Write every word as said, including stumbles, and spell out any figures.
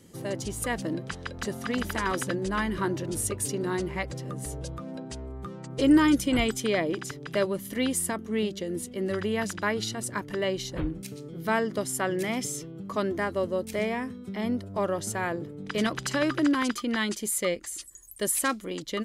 thirty-seven to three thousand nine hundred sixty-nine hectares. In nineteen eighty-eight, there were three sub-regions in the Rías Baixas appellation: Val do Salnés, Condado do Tea and O Rosal. In October nineteen ninety-six, the sub-region